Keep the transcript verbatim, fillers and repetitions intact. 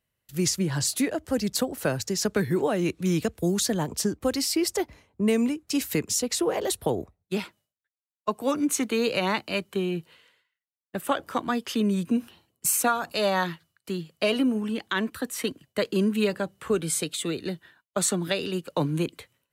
Hvis vi har styr på de to første, så behøver vi ikke at bruge så lang tid på det sidste, nemlig de fem seksuelle sprog. Ja, og grunden til det er, at øh, når folk kommer i klinikken, så er det alle mulige andre ting, der indvirker på det seksuelle, og som regel ikke omvendt.